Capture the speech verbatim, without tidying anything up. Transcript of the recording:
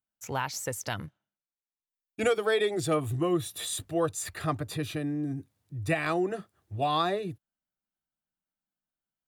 slash system. You know, the ratings of most sports competition down. Why?